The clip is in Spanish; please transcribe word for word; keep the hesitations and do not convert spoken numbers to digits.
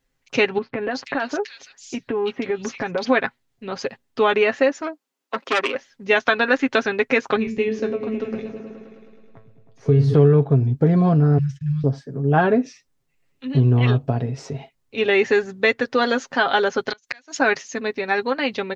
que él busque en las casas y tú sigues buscando afuera. No sé, ¿tú harías eso o qué harías? Ya estando en la situación de que escogiste ir solo con tu primo. Fui solo con mi primo, nada más tenemos los celulares y Ujú, no y, aparece. y le dices, vete tú a las, ca- a las otras casas a ver si se metió en alguna y yo me